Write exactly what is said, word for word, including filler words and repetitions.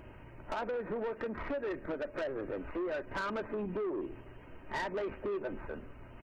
Others who were considered for the presidency are Thomas E. Dewey, Adlai Stevenson,